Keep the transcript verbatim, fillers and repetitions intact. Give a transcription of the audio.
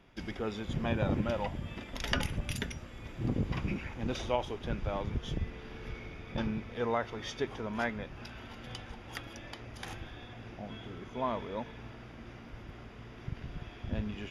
because it's made out of metal. And this is also ten thousandths, and it'll actually stick to the magnet onto the flywheel, and you just